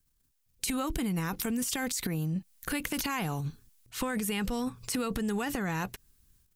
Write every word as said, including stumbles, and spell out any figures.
To open an app from the Start screen, click the tile. For example, to open the Weather app,